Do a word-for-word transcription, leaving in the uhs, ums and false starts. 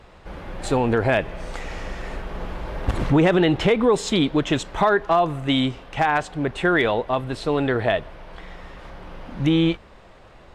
cylinder head. We have an integral seat, which is part of the cast material of the cylinder head. The